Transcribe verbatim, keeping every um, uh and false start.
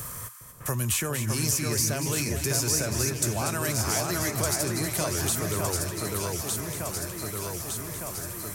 From ensuring easy assembly and disassembly to honoring highly requested new colors for the ropes.